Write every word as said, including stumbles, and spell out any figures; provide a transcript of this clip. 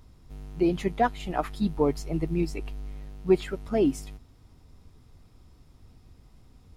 The introduction of keyboards in the music, which replaced